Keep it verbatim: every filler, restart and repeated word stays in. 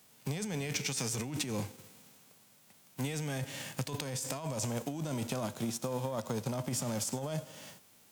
Nie sme niečo, čo sa zrútilo. Nie sme, a toto je stavba, sme údami tela Kristovho, ako je to napísané v slove.